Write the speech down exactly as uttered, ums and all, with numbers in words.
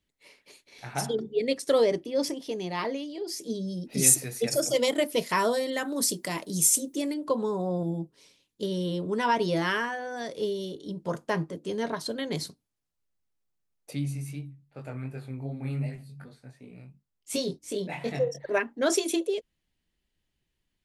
Ajá. Son bien extrovertidos en general ellos y, y Sí, sí, sí, es eso se cierto. ve reflejado en la música y sí tienen como eh, una variedad eh, importante. Tienes razón en eso. Sí, sí, sí, totalmente, son como muy enérgicos, así. Sí, sí, eso es verdad. No, sí, sí,